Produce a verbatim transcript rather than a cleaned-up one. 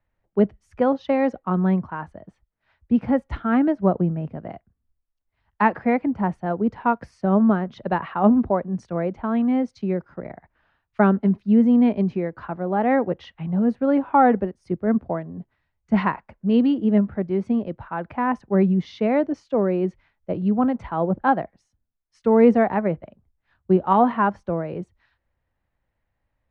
with Skillshare's online classes, because time is what we make of it. At Career Contessa, we talk so much about how important storytelling is to your career, from infusing it into your cover letter, which I know is really hard, but it's super important, to heck, maybe even producing a podcast where you share the stories that you want to tell with others. Stories are everything. We all have stories.